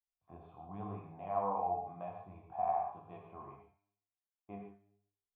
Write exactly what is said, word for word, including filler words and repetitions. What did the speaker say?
this really narrow, messy path to victory. If